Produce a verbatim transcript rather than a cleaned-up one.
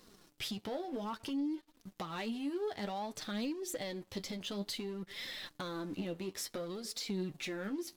people walking by you at all times and potential to, um, you know, be exposed to germs.